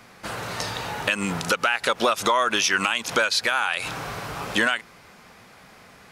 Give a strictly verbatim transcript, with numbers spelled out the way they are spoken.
and the backup left guard is your ninth best guy, you're not